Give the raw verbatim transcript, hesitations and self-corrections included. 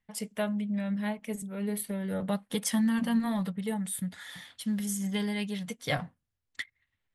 Gerçekten bilmiyorum. Herkes böyle söylüyor. Bak geçenlerde ne oldu biliyor musun? Şimdi biz vizelere girdik ya.